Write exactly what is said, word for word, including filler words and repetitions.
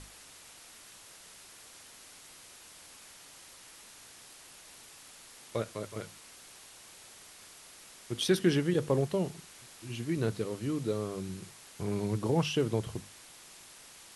Ouais, ouais, ouais. Tu sais ce que j'ai vu il y a pas longtemps? J'ai vu une interview d'un un grand chef d'entreprise